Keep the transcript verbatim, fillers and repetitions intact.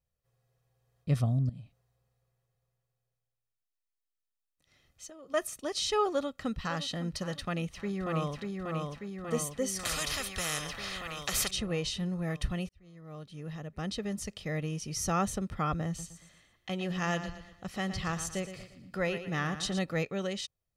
If only. So let's let's show a little compassion to the twenty-three-year-old. This this could have been a situation where a twenty-three-year-old, you had a bunch of insecurities, you saw some promise, and you had a fantastic, great match and a great relationship.